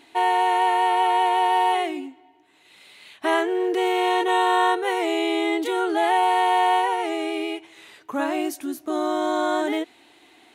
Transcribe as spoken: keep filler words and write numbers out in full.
and in a manger lay, Christ was born in